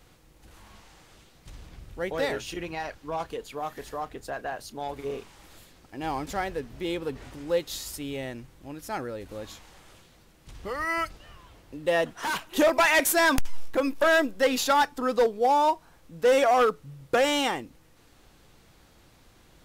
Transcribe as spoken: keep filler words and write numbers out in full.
Right Boy, there. They're shooting at rockets, rockets, rockets at that small gate. I know. I'm trying to be able to glitch C in. Well, it's not really a glitch. Dead. Ha! Killed by X M. Confirmed. They shot through the wall. They are banned.